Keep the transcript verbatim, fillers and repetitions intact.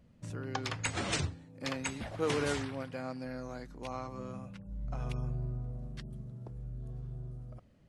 through, and you put whatever you want down there, like lava, um,